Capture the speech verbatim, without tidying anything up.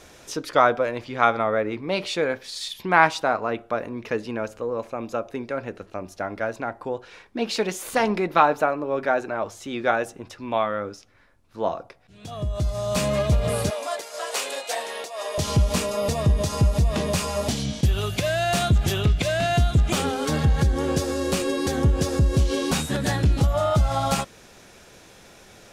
subscribe button if you haven't already. Make sure to smash that like button because, you know, it's the little thumbs up thing. Don't hit the thumbs down, guys. Not cool. Make sure to send good vibes out in the world, guys, and I will see you guys in tomorrow's vlog.